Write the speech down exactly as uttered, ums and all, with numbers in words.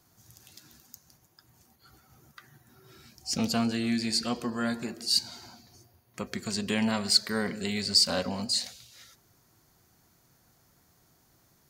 Sometimes they use these upper brackets, but because it didn't have a skirt, they use the side ones.